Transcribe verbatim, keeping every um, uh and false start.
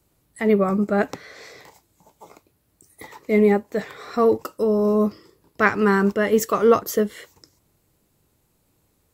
anyone, but they only had the Hulk or Batman, but he's got lots of